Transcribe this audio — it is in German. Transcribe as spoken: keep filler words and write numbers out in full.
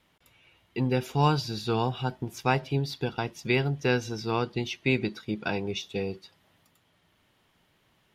In der Vorsaison hatten zwei Teams bereits während der Saison den Spielbetrieb eingestellt.